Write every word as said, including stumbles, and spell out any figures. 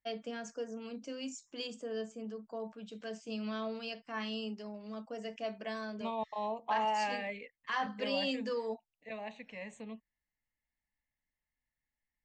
É, tem umas coisas muito explícitas, assim, do corpo, tipo assim, uma unha caindo, uma coisa quebrando, No, partindo, ai, eu acho, abrindo. eu acho que essa eu não